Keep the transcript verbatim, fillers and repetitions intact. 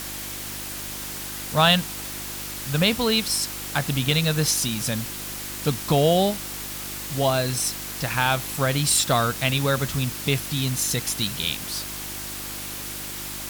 Ryan, the Maple Leafs at the beginning of this season, the goal was to have Freddie start anywhere between fifty and sixty games.